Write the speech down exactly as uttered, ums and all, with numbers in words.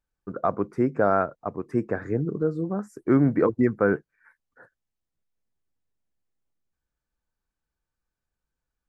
und Apotheker, Apothekerin oder sowas. Irgendwie auf jeden Fall.